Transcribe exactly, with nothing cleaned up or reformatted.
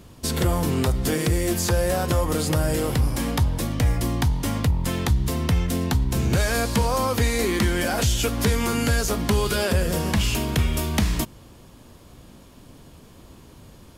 Скромна ти, це я добре знаю. Не повірю я, що ти мене забудеш.